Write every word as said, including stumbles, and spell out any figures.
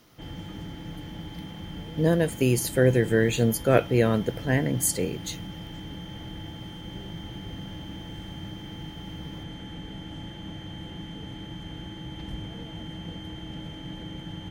None of these further versions got beyond the planning stage.